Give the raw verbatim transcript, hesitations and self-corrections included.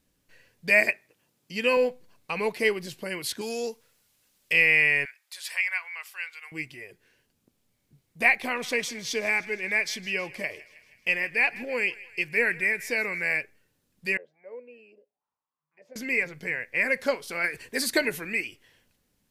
that, you know, I'm okay with just playing with school and just hanging out with my friends on the weekend. That conversation should happen, and that should be okay. And at that point, if they're dead set on that, there's no need. This is me as a parent and a coach, so I, this is coming from me.